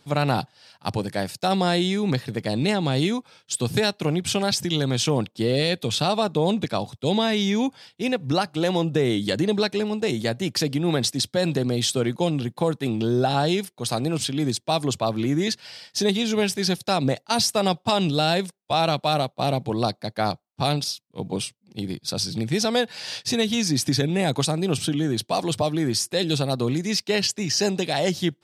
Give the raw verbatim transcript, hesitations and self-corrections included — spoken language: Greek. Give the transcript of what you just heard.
Βρανά. Από δεκαεπτά Μαΐου μέχρι δεκαεννέα Μαΐου στο Θέατρο Νύψωνα στη Λεμεσόν. Και το Σάββατο δεκαοκτώ Μαΐου είναι Black Lemon Day. Γιατί είναι Black Lemon Day? Γιατί ξεκινούμε στις πέντε με ιστορικών recording live, Κωνσταντίνος Ψηλίδης, Παύλος Παυλίδης. Συνεχίζουμε στις επτά με Άστανα Pan live, πάρα πάρα πάρα πολλά κακά pans, όπως ήδη σας συνηθίσαμε. Συνεχίζει στις εννέα Κωνσταντίνος Ψηλίδης, Παύλος Παυλίδης, Στέλιος Ανατολίτης και στις έντεκα έχει